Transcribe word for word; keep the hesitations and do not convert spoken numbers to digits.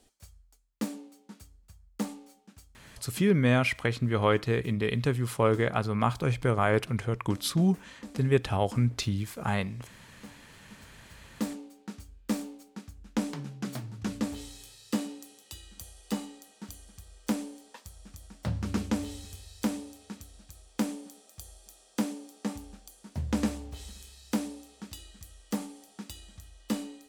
Zu viel mehr sprechen wir heute in der Interviewfolge, also macht euch bereit und hört gut zu, denn wir tauchen tief ein.